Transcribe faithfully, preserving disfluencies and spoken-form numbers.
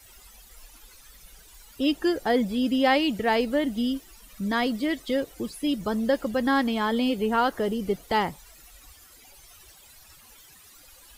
इक अल्जीरियाई ड्राइवर गी नाइजर च उस्सी बंधक बनाने आह्‌लें रिहा करी दित्ता ऐ।